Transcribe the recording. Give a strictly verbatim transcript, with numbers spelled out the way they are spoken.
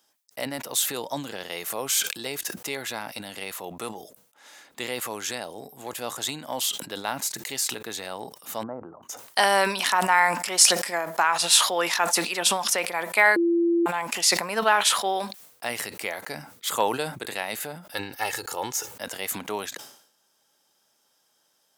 En net als veel andere revo's leeft Teersa in een revo-bubbel. De revo-zeil wordt wel gezien als de laatste christelijke zeil van Nederland. Um, je gaat naar een christelijke basisschool. Je gaat natuurlijk iedere zondag teken naar de kerk. Naar een christelijke middelbare school. Eigen kerken, scholen, bedrijven, een eigen krant, het reformatorisch...